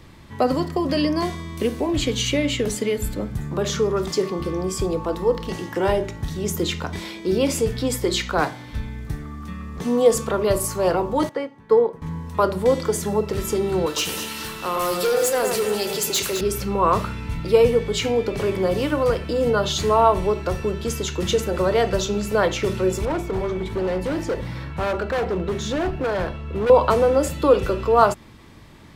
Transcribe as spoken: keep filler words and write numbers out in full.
Подводка удалена при помощи очищающего средства. Большую роль в технике нанесения подводки играет кисточка. И если кисточка не справляется со своей работой, то подводка смотрится не очень. Я не знаю, где у меня кисточка есть мак. Я ее почему-то проигнорировала и нашла вот такую кисточку. Честно говоря, даже не знаю, чье производство, может быть, вы найдете. Какая-то бюджетная, но она настолько классная.